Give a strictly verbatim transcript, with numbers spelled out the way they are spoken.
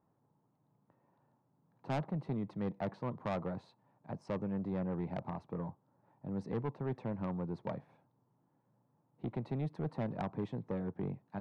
Todd continued to make excellent progress at Southern Indiana Rehab Hospital and was able to return home with his wife. He continues to attend outpatient therapy at